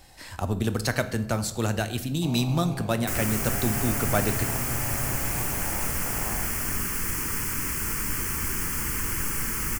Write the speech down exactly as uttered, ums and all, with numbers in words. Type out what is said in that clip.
Apabila bercakap tentang sekolah daif ini, memang kebanyakannya tertumpu kepada ke